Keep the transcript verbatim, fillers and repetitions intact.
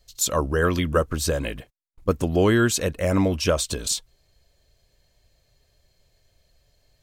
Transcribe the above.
are rarely represented, but the lawyers at Animal Justice